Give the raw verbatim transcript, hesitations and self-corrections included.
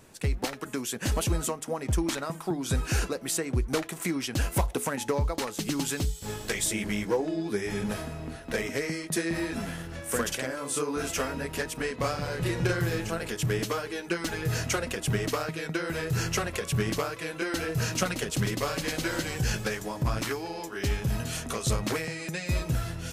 Skateboard producing, my Schwinn's on twenty-twos and I'm cruising. Let me say with no confusion, fuck the French dog I was using. They see me rolling, they hating. French council is trying to catch me by getting dirty, trying to catch me by getting dirty, trying to catch me by getting dirty, trying to catch me by getting dirty, trying to catch me by getting dirty. They want my urine, cause I'm winning.